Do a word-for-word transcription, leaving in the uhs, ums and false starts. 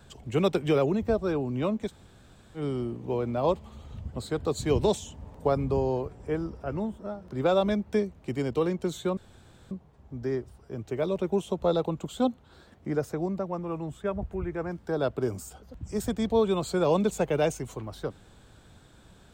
Yo, no te, yo la única reunión que el gobernador, ¿no es cierto?, han sido dos, cuando él anuncia privadamente que tiene toda la intención de entregar los recursos para la construcción, y la segunda cuando lo anunciamos públicamente a la prensa. Ese tipo, yo no sé de dónde él sacará esa información.